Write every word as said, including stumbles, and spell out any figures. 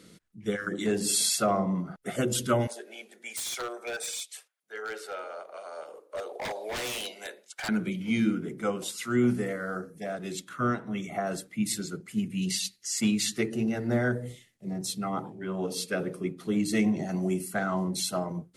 There is some headstones that need to be serviced. There is a, a, a lane that's kind of a U that goes through there that is currently has pieces of P V C sticking in there, and it's not real aesthetically pleasing. And we found some